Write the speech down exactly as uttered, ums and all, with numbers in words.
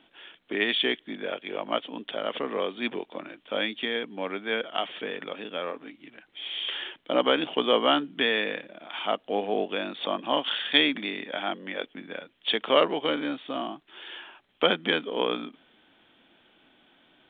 به یه شکلی در قیامت اون طرف رو راضی بکنه تا اینکه مورد عفو الهی قرار بگیره. بنابراین خداوند به حق و حقوق انسان ها خیلی اهمیت میده. چه کار بکنه انسان؟ باید بیاد